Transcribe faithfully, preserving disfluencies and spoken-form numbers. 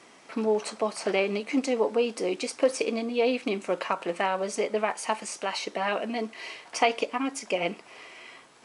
water bottle in. You can do what we do, just put it in in the evening for a couple of hours, let the rats have a splash about and then take it out again.